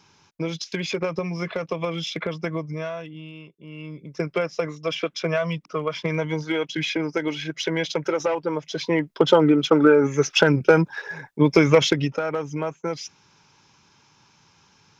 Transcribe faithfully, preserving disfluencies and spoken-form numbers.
No rzeczywiście ta, ta muzyka towarzyszy każdego dnia i, i, i ten plecak z doświadczeniami to właśnie nawiązuje oczywiście do tego, że się przemieszczam teraz autem, a wcześniej pociągiem ciągle ze sprzętem, bo to jest zawsze gitara, wzmacniacz.